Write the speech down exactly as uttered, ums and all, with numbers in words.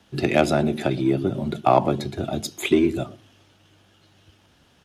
er seine Karriere und arbeitete als Pfleger.